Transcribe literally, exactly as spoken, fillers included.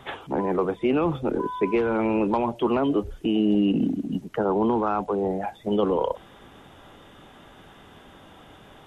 Eh, los vecinos eh, se quedan, vamos turnando y, y cada uno va pues haciéndolo.